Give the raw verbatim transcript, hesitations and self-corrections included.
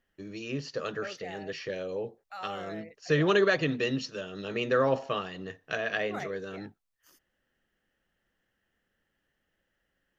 movies to understand okay. the show. All um, right. So if you want to go back and binge them, I mean, they're all fun. I, I enjoy right, them. Yeah.